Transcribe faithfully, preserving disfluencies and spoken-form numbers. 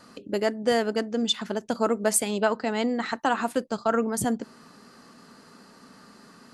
بجد بجد مش حفلات تخرج بس، يعني بقوا كمان حتى لو حفلة تخرج مثلا